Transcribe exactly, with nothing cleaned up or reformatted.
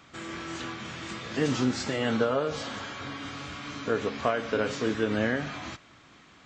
engine stand does. There's a pipe that I sleeved in there.